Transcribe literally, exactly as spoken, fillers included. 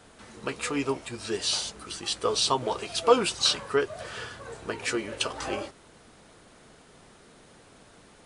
make sure you don't do this, because this does somewhat expose the secret. Make sure you tuck the